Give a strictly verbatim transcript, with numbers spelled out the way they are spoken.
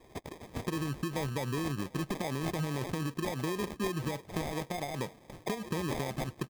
preventivas da dengue, principalmente a remoção de criadouros e objetos com água parada, contando com a participação